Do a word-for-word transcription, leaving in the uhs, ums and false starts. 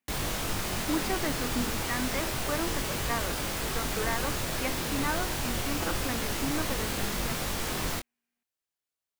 Muchos de sus militantes fueron secuestrados, torturados y asesinados en centros clandestinos de detención.